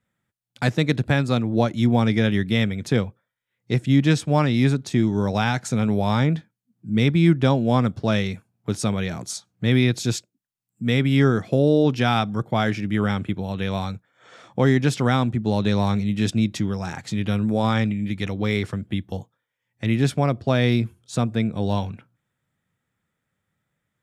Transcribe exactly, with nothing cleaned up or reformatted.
I think it depends on what you want to get out of your gaming too. If you just want to use it to relax and unwind, maybe you don't want to play with somebody else. Maybe it's just, maybe your whole job requires you to be around people all day long, or you're just around people all day long and you just need to relax, you need to unwind, you need to get away from people, and you just want to play something alone.